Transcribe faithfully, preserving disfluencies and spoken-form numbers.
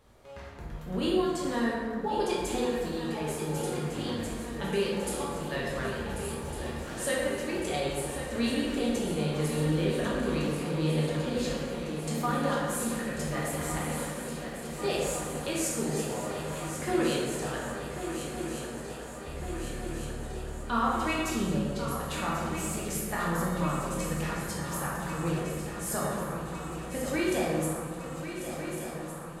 We want to know, what would it take for U K City to compete and be at the top of those rankings? So for three days, three U K teenagers will live and breathe Korean education to find out the secret to their success. This is School Korean Style. Our three teenagers are travelling six thousand miles to the capital of South Korea, Seoul. For three days,